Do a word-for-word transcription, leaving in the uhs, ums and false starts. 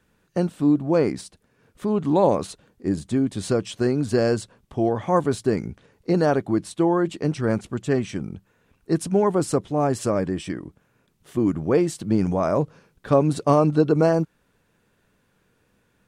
And food waste. Food loss is due to such things as poor harvesting, inadequate storage, and transportation. It's more of a supply-side issue. Food waste, meanwhile, comes on the demand